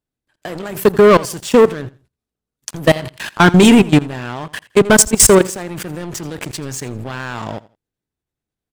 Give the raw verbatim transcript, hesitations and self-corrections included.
And like the girls, the children that are meeting you now, it must be so exciting for them to look at you and say, wow,